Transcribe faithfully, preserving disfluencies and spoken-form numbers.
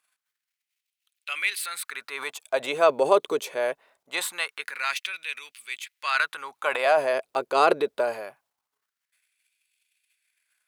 ਤਮਿਲ ਸੰਸਕ੍ਰਿਤੀ ਵਿੱਚ ਅਜਿਹਾ ਬਹੁਤ ਕੁਝ ਹੈ ਜਿਸ ਨੇ ਇੱਕ ਰਾਸ਼ਟਰ ਦੇ ਰੂਪ ਵਿੱਚ ਭਾਰਤ ਨੂੰ ਘੜਿਆ ਹੈ, ਆਕਾਰ ਦਿੱਤਾ ਹੈ।